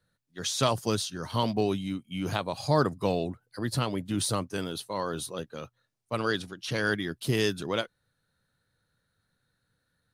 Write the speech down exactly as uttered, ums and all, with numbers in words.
you're selfless, you're humble, you you have a heart of gold. Every time we do something as far as like a fundraiser for charity or kids or whatever,